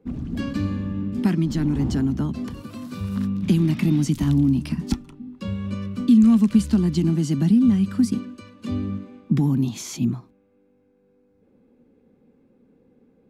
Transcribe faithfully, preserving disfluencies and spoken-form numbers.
Parmigiano Reggiano D O P e una cremosità unica. Il nuovo pesto alla genovese Barilla è così. Buonissimo.